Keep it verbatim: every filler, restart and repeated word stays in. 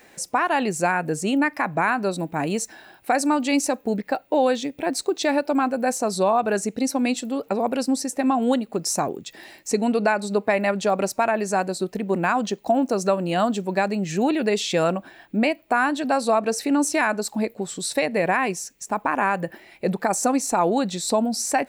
paralisadas e inacabadas no país, faz uma audiência pública hoje para discutir a retomada dessas obras e principalmente do, as obras no Sistema Único de Saúde. Segundo dados do painel de obras paralisadas do Tribunal de Contas da União, divulgado em julho deste ano, metade das obras financiadas com recursos federais está parada. Educação e saúde somam